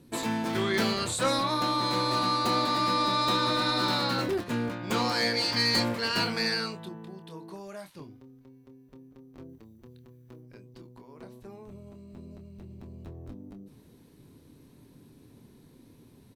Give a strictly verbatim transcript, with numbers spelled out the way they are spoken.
to your son. No debí mezclarme en tu puto corazón, en tu corazón.